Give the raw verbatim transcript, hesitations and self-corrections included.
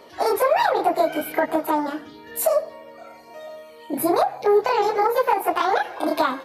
এই জন্য আমি তোকে কিস করতে চাই না। ছি জিমি, তুই তো রিপ মুছে ফেলছো তাই না? এদিকে